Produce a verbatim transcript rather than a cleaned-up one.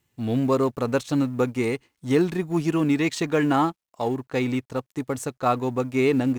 ಮುಂಬರೋ ಪ್ರದರ್ಶನದ್ ಬಗ್ಗೆ ಎಲ್ರಿಗೂ ಇರೋ ನಿರೀಕ್ಷೆಗಳ್ನ ಅವ್ರ್ ಕೈಲಿ ತೃಪ್ತಿಪಡ್ಸಕ್ಕಾಗೋ ಬಗ್ಗೆ ನಂಗ್